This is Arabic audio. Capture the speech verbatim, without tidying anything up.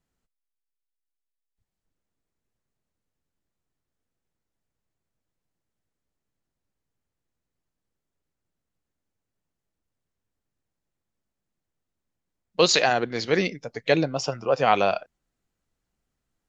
بص، انا بالنسبه لي انت بتتكلم مثلا دلوقتي على